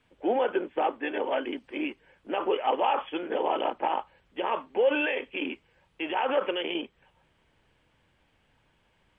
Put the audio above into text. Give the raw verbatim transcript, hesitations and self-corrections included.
हुकूमत इंसाफ देने वाली थी, न कोई आवाज सुनने वाला था, जहां बोलने की इजाजत नहीं,